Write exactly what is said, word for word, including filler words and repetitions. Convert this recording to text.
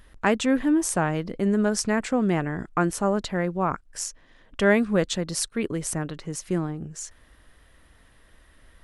I drew him aside in the most natural manner on solitary walks, during which I discreetly sounded his feelings.